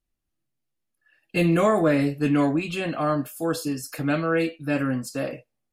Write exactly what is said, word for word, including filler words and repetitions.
In Norway, the Norwegian Armed Forces commemorate Veterans Day.